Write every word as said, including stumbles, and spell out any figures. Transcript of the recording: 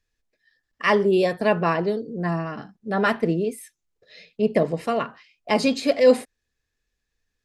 A Lia trabalha na, na matriz. Então, vou falar. A gente, eu